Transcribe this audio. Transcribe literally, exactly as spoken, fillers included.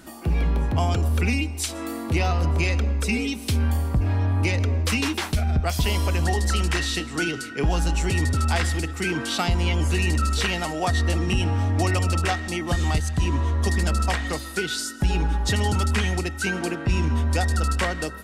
On fleet, girl get teeth, get teeth. Rap chain for the whole team, this shit real. It was a dream, ice with the cream, shiny and clean. Chain, I'ma watch them mean. Go along the block, me run my scheme. Cooking up okra, fish, steam. Chillin' with my queen with a ting with a beam. Got the product.